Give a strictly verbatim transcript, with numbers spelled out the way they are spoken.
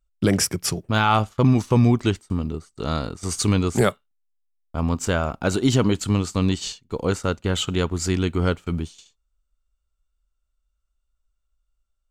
längst gezogen. Ja, verm- vermutlich zumindest. Äh, es ist zumindest, ja. wir haben uns ja, also ich habe mich zumindest noch nicht geäußert. Gershon Yabusele gehört für mich